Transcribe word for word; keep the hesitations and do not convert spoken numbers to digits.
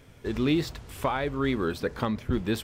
at least five reavers that come through this